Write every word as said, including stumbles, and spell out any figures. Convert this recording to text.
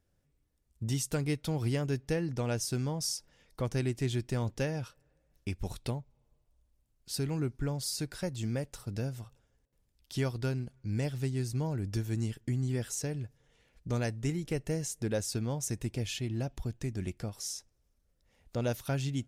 Distinguait-on rien de tel dans la semence quand elle était jetée en terre? Et pourtant, selon le plan secret du maître d'œuvre, qui ordonne merveilleusement le devenir universel, dans la délicatesse de la semence était cachée l'âpreté de l'écorce, dans la fragilité